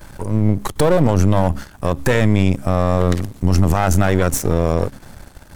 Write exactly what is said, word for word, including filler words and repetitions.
Ktoré možno témy možno vás najviac